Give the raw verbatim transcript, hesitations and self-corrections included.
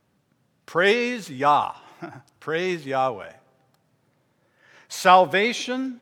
Praise Yah. Praise Yahweh. Salvation